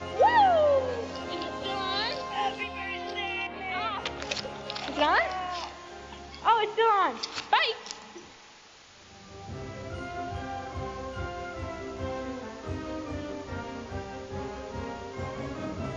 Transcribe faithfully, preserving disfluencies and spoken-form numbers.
Woo! It's on. Happy birthday! Oh. It's on? Oh, it's still on. Bye!